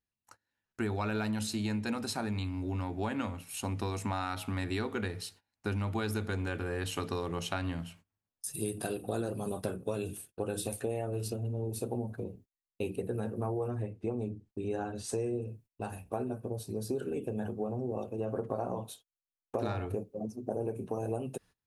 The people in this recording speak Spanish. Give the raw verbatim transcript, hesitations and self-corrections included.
Pero igual el año siguiente no te sale ninguno bueno, son todos más mediocres. Entonces no puedes depender de eso todos los años. Sí, tal cual, hermano, tal cual. Por eso es que a veces uno dice como que hay que tener una buena gestión y cuidarse las espaldas, por así decirlo, y tener buenos jugadores ya preparados para Claro. que puedan sacar el equipo adelante.